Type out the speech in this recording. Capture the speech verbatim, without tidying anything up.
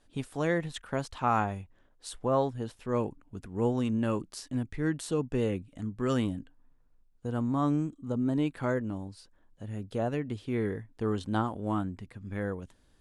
He flared his crest high, swelled his throat with rolling notes, and appeared so big and brilliant that among the many cardinals that had gathered to hear there was not one to compare with him.